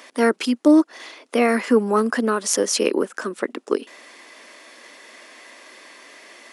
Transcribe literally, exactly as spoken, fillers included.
There are people there whom one could not associate with comfortably.